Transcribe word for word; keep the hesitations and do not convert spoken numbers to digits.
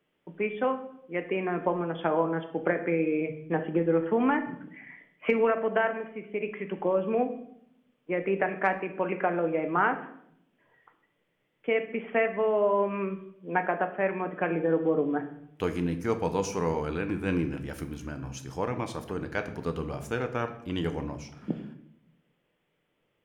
πίσω, γιατί είναι ο επόμενος αγώνας που πρέπει να συγκεντρωθούμε. Σίγουρα ποντάρουμε στη στήριξη του κόσμου, γιατί ήταν κάτι πολύ καλό για εμάς. Και πιστεύω να καταφέρουμε ό,τι καλύτερο μπορούμε. Το γυναικείο ποδόσφαιρο, Ελένη, δεν είναι διαφημισμένο στη χώρα μας. Αυτό είναι κάτι που δεν το λέω αυθαίρετα, είναι γεγονός.